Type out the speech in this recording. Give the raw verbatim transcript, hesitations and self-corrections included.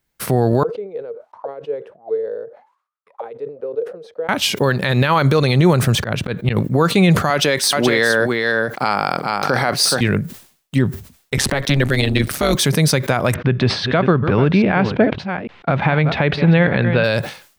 for working in a project where I didn't build it from scratch, or and now I'm building a new one from scratch. But you know, working in projects, projects where where uh, uh, perhaps per- you know you're expecting to bring in new folks or things like that, like the discoverability aspect of having types in there and the